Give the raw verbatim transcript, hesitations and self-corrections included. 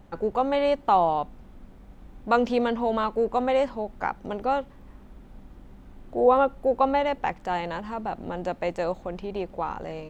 กูก็ไม่ได้ตอบบางทีมันโทรมากูก็ไม่ได้โทรกลับมันก็กูว่ากูก็ไม่ได้แปลกใจนะถ้าแบบมันจะไปเจอคนที่ดีกว่าเลย